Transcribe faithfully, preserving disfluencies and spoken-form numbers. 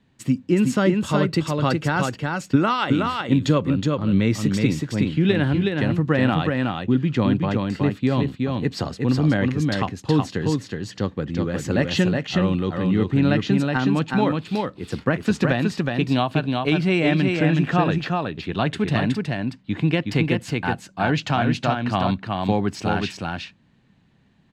The Inside, the Inside Politics, Politics podcast, podcast live, live in Dublin, in Dublin on May sixteenth, when Hugh Linehan, Jennifer Bray and I, and I will be joined, will be joined by, by Cliff Young, Cliff Young Ipsos, Ipsos, one of America's, one of America's top, top pollsters, pollsters to talk about the talk U S election, election, our own local our own and European, European elections, elections, and much more. And much more. It's a breakfast, it's a breakfast event, event kicking off at eight a.m. in Trinity College. College. If you'd like to attend, like to attend, you can get you tickets, can get tickets at irishtimes dot com forward slash